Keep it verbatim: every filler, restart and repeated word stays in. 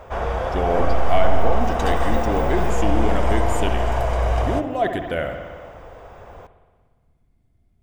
George, I'm going to take you to a big zoo in a big city. You'll like it there.